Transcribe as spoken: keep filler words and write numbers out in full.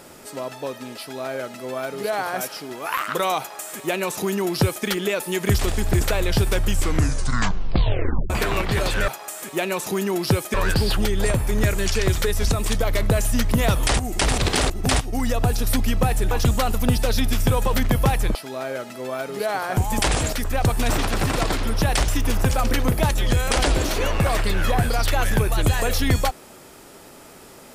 Свободный человек, говорю, yes. что хочу. Бро, я нес хуйню уже в три лет. Не ври, что ты фристайлишь, это писанный трип. Я нес хуйню уже в трех кухни лет. Ты нервничаешь, бесишь сам себя, когда сик нет. У, я больших сук ебатель, больших блантов уничтожитель, сиропа выпиватель. Человек, говорю, yeah. что хочу. Тряпок носитель, себя выключать, сидим в цветам привыкатель. Yeah. Я им рассказыватель, большие баб...